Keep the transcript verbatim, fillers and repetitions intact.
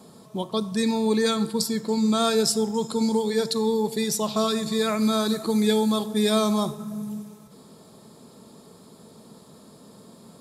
وقدموا لأنفسكم ما يسركم رؤيته في صحائف أعمالكم يوم القيامة.